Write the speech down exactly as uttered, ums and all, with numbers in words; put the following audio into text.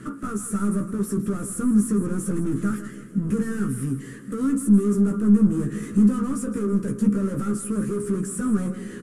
passava por situação de segurança alimentar grave, antes mesmo da pandemia. Então, a nossa pergunta aqui, para levar a sua reflexão, é: